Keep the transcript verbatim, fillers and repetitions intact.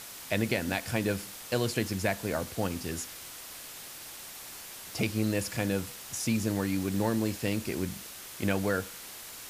And again, that kind of illustrates exactly our point, is taking this kind of season where you would normally think it would, you know, where